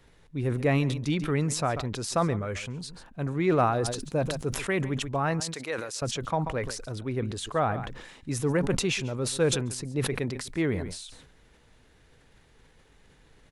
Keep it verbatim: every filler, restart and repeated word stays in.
We have gained deeper insight into some emotions and realized that the thread which binds together such a complex as we have described is the repetition of a certain significant experience.